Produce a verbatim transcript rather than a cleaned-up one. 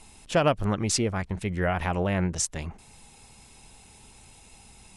Shut up and let me see if I can figure out how to land this thing.